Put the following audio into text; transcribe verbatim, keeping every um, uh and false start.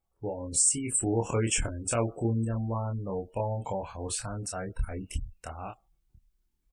黃師傅去長洲觀音灣路幫個後生仔睇跌打。